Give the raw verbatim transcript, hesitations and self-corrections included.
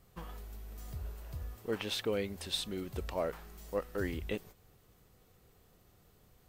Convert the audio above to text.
We're just going to smooth the part, or, or it.